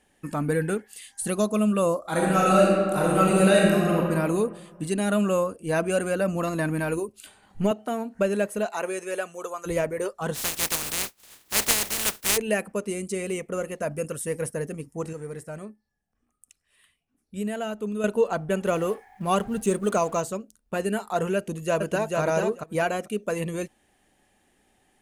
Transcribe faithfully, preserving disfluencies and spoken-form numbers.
తొంభై రెండు, శ్రీకాకుళంలో అరవై నాలుగు అరవై నాలుగు వేల ఎనిమిది వందల ముప్పై నాలుగు, విజయనగరంలో యాభై ఆరు వేల మూడు వందల ఎనభై నాలుగు, మొత్తం పది లక్షల అరవై ఐదు వేల మూడు వందల యాభై ఏడు అరుసు సంఖ్య అయితే ఉంది. అయితే దీనిలో పేరు లేకపోతే ఏం చేయాలి, ఎప్పటివరకు అయితే అభ్యంతరాలు స్వీకరిస్తారైతే మీకు పూర్తిగా వివరిస్తాను. ఈ నెల తొమ్మిది వరకు అభ్యంతరాలు, మార్పులు చేర్పులకు అవకాశం, పదిన అర్హుల తుది జాబితా ఖరారు, ఏడాదికి పదిహేను వేలు